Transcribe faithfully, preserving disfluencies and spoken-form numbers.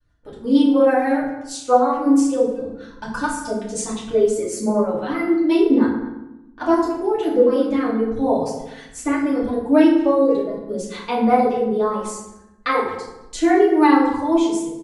But we were strong and skillful, accustomed to such places, moreover, and made none. About a quarter of the way down we paused, standing upon a great boulder that was embedded in the ice, and, turning round cautiously,